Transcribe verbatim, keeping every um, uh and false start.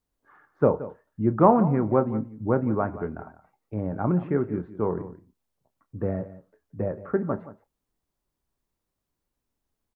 So you're going here whether you whether you like it or not. And I'm going to share with you a story that that pretty much